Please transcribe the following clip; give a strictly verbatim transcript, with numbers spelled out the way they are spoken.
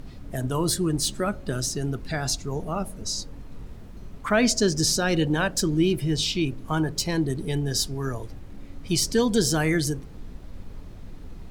and those who instruct us in the pastoral office. Christ has decided not to leave his sheep unattended in this world. He still desires that